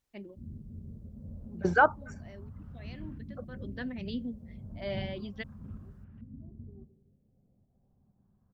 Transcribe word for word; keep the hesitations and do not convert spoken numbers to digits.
حلوة. بالظبط. وبيشوفوا آه، ويشوفوا عيالهم بتكبر قدام عينيهم. آه، يزرعوا